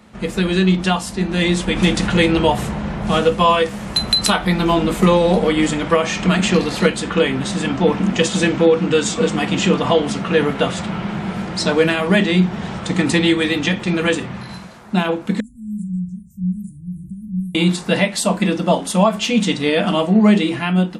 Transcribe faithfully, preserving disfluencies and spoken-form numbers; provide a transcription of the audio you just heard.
If there was any dust in these, we'd need to clean them off either by tapping them on the floor or using a brush to make sure the threads are clean. This is important, just as important as, as making sure the holes are clear of dust. So we're now ready to continue with injecting the resin. Now, because we're using injection resin, we don't need the hex socket of the bolt. So I've cheated here and I've already hammered the